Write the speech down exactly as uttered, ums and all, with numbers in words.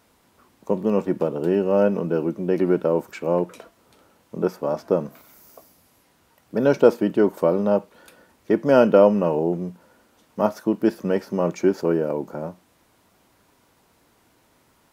Kommt nur noch die Batterie rein und der Rückendeckel wird aufgeschraubt und das war's dann. Wenn euch das Video gefallen hat, gebt mir einen Daumen nach oben. Macht's gut, bis zum nächsten Mal. Tschüss, euer A O K.